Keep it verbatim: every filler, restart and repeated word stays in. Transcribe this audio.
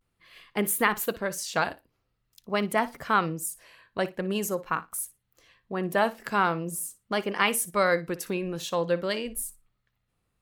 and snaps the purse shut. When death comes, like the measles pox, when death comes like an iceberg between the shoulder blades,